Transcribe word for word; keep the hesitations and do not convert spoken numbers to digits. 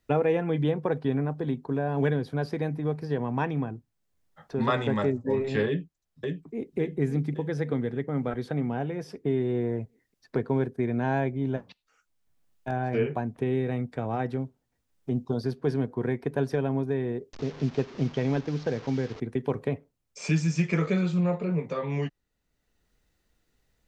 Hola Brian, muy bien. Por aquí viene una película, bueno, es una serie antigua que se llama Manimal. Entonces resulta que Manimal, es ok. de, Ok. e- e- es de un tipo que se convierte como en varios animales. Eh, se puede convertir en águila, en Sí. pantera, en caballo. Entonces, pues se me ocurre, ¿qué tal si hablamos de eh, en qué, en qué animal te gustaría convertirte y por qué? Sí, sí, sí, creo que eso es una pregunta muy